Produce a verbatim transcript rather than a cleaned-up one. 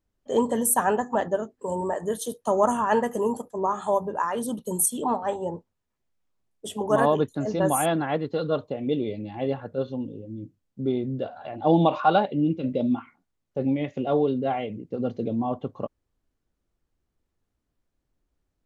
انت لسه عندك ما قدرت يعني ما قدرتش تطورها عندك ان انت تطلعها، هو بيبقى عايزه بتنسيق معين، مش ما مجرد هو ارسال بالتنسيق بس. معين عادي تقدر تعمله، يعني عادي هترسم يعني بيبدأ يعني أول مرحلة إن أنت تجمعها. تجميع في الأول ده عادي تقدر تجمعه وتقرأ.